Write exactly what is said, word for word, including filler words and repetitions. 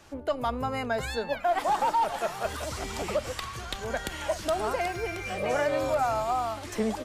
꿀떡 맘맘의 말씀. 너무 재밌다. 뭐라는 거야. 재밌어.